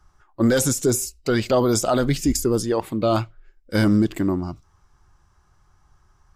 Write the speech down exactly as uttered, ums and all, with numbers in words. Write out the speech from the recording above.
Und das ist das, ich glaube, das Allerwichtigste, was ich auch von da ähm, mitgenommen habe.